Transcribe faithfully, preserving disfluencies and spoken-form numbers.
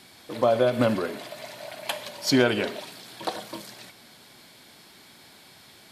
by that membrane. See that again.